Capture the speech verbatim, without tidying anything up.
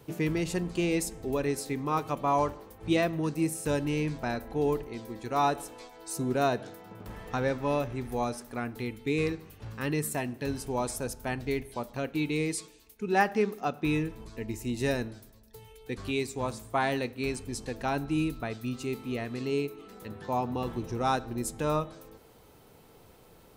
defamation case over his remark about P M Modi's surname by a court in Gujarat's Surat. However, he was granted bail and his sentence was suspended for thirty days to let him appeal the decision. The case was filed against Mister Gandhi by B J P M L A and former Gujarat Minister